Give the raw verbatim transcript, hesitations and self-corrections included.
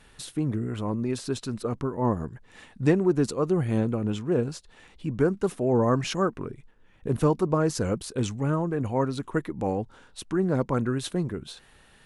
his fingers on the assistant's upper arm. Then, with his other hand on his wrist, he bent the forearm sharply and felt the biceps, as round and hard as a cricket ball, spring up under his fingers.